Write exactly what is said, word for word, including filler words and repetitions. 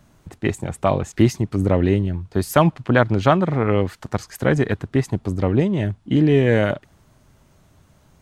Эта песня осталась песней поздравлением. То есть самый популярный жанр в татарской эстраде — это песня поздравления или